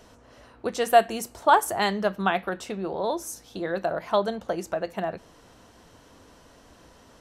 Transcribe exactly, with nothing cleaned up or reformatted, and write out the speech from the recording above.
which is that these plus end of microtubules here that are held in place by the kinetic